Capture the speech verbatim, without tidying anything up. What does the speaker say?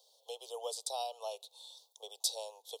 maybe there was a time like maybe ten,